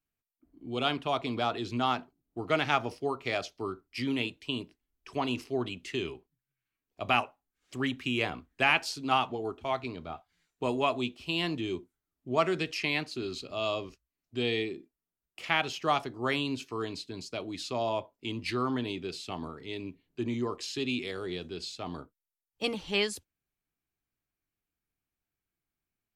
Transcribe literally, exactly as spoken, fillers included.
what I'm talking about is not, we're going to have a forecast for June eighteenth, twenty forty-two, about three p.m. That's not what we're talking about. But what we can do, what are the chances of the catastrophic rains, for instance, that we saw in Germany this summer, in the New York City area this summer? In his